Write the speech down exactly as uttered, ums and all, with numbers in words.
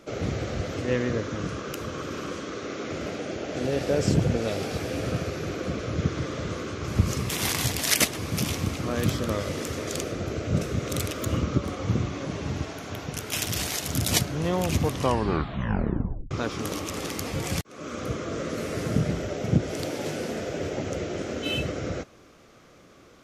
ये भी देखो लेटेस्ट डिजाइन न्यू कुर्ता